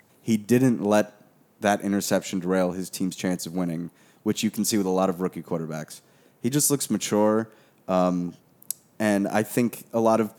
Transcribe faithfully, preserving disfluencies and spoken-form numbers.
he didn't let that interception derail his team's chance of winning, which you can see with a lot of rookie quarterbacks. He just looks mature, um, and I think a lot of